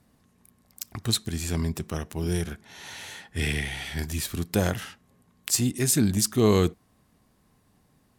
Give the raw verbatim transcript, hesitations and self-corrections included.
pues precisamente para poder eh, disfrutar. Sí, es el disco